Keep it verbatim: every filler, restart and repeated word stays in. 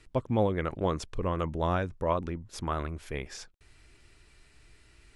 Buck Mulligan at once put on a blithe, broadly smiling face.